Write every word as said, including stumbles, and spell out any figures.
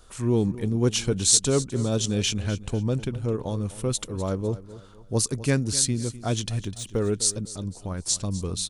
room in which her disturbed imagination had tormented her on her first arrival was again the scene of agitated spirits and unquiet slumbers.